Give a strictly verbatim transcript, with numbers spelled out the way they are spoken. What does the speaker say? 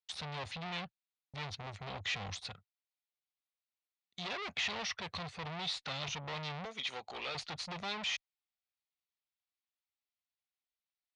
Co nie o filmie, więc mówmy o książce. Ja na książkę Konformista, żeby o niej mówić w ogóle, zdecydowałem się